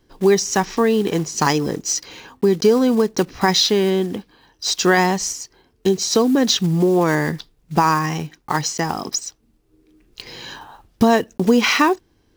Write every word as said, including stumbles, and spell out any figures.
We're suffering in silence. We're dealing with depression, stress, and so much more by ourselves. But we have